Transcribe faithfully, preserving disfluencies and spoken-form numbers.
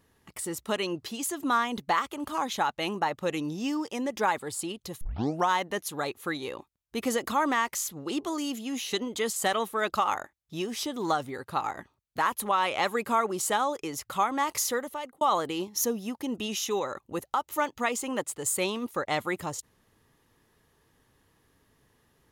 CarMax is putting peace of mind back in car shopping by putting you in the driver's seat to f- a ride that's right for you. Because at CarMax, we believe you shouldn't just settle for a car. You should love your car. That's why every car we sell is CarMax certified quality, so you can be sure with upfront pricing that's the same for every customer.